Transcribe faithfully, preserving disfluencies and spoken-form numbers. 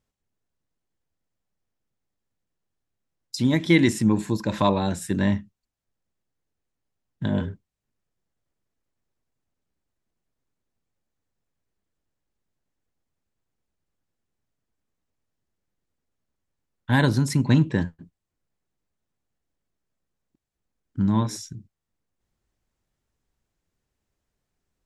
Tinha aquele Se Meu Fusca Falasse, né? Ah, Ah, era os anos cinquenta. Nossa.